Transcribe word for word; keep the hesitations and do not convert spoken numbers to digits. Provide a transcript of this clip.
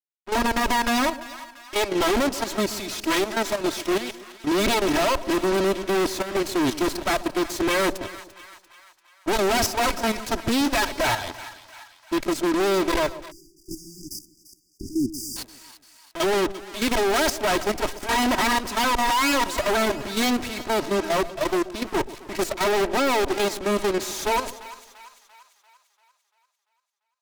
one another now? In moments as we see strangers on the street needing help, maybe we need to do a sermon series just about the Good Samaritan. We're less likely to be that guy because we live in a... And we're even less likely to frame our entire lives around being people who help other people because our world is moving so